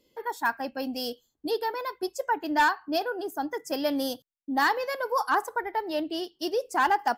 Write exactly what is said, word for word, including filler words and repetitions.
Shock అయిపోయింది. నీకేమైనా పిచ్చి పట్టిందా? నేను నీ సొంత చెల్లెల్ని, నా మీద నువ్వు ఆశపడటం ఏంటి? ఇది చాలా తప్పు.